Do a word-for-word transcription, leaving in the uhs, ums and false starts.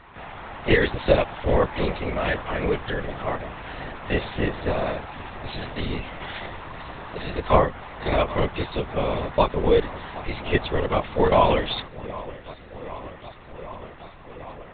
Here's the setup for painting my Pinewood Derby car. This is uh, this is the this is the car cut out from a piece of uh, block of wood. These kits run about four dollars.